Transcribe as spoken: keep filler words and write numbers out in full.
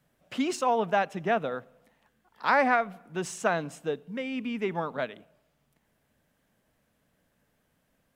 Piece all of that together, I have the sense that maybe they weren't ready.